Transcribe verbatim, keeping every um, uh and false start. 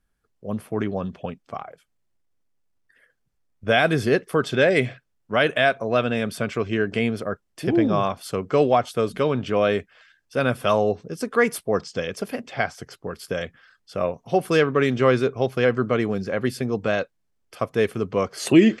one forty-one point five. That is it for today. Right at eleven a.m. Central here. Games are tipping Ooh. off. So go watch those. Go enjoy. It's N F L. It's a great sports day. It's a fantastic sports day. So hopefully everybody enjoys it. Hopefully everybody wins every single bet. Tough day for the books. Sweet.